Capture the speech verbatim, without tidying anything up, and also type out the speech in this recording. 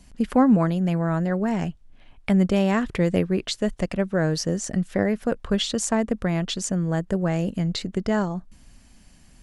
Before morning they were on their way, and the day after they reached the thicket of roses, and Fairyfoot pushed aside the branches and led the way into the dell.